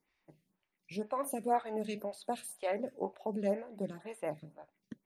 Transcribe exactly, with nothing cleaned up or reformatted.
Je pense avoir une réponse partielle au problème de la réserve.